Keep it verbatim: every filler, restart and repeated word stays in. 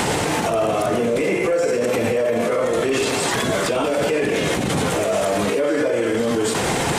Uh, you know, any president can have incredible visions. John F. Kennedy, um, everybody remembers